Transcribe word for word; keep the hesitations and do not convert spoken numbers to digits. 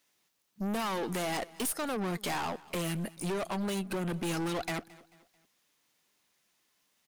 know that it's going to work out, and you're only going to be a little